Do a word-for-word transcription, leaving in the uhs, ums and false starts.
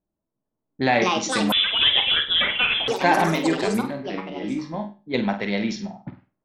La epistemología está a medio camino entre el realismo y el materialismo.